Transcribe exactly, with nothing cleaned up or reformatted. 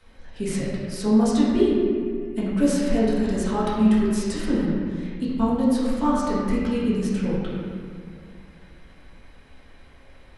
he said. So must it be. And Chris felt that his heartbeat would stiffen him. It pounded so fast and thickly in his throat.